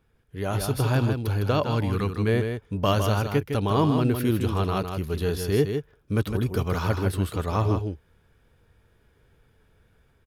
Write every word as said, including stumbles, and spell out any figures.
ریاستہائے متحدہ اور یورپ میں بازار کے تمام منفی رجحانات کی وجہ سے میں تھوڑی گھبراہٹ محسوس کر رہا ہوں۔